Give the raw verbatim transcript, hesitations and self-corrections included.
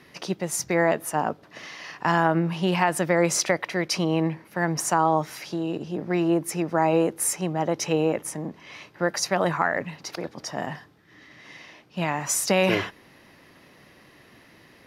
to keep his spirits up. Um, he has a very strict routine for himself. He, he reads, he writes, he meditates, and he works really hard to be able to, yeah, stay. Okay.